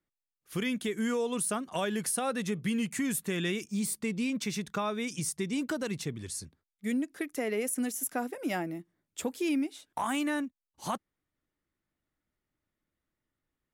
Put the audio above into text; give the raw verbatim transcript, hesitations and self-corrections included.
Frink'e üye olursan aylık sadece bin iki yüz T L'ye istediğin çeşit kahveyi istediğin kadar içebilirsin. Günlük kırk T L'ye sınırsız kahve mi yani? Çok iyiymiş. Aynen. Hatta